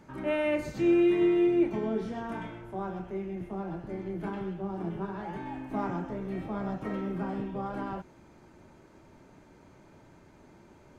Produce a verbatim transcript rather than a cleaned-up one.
Este roja, fora teme, fora teme, vai embora, vai. Fora teme, fora teme, vai embora.